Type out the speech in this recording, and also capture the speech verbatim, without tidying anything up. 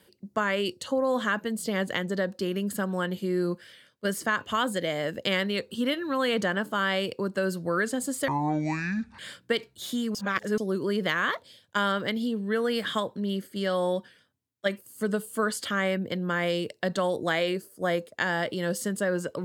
by total happenstance ended up dating someone who was fat positive, and he didn't really identify with those words necessarily, but he was absolutely that. Um, and he really helped me feel like for the first time in my adult life, like, uh, you know, since I was